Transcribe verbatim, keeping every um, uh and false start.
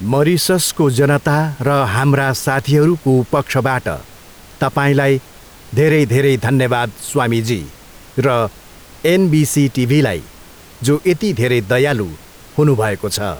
मरिससको जनता र हाम्रा साथीहरूको पक्षबाट तपाईलाई धेरै धेरै धन्यवाद स्वामीजी र एनबिसी टिभीलाई जो यति धेरै दयालु हुनुभएको छ।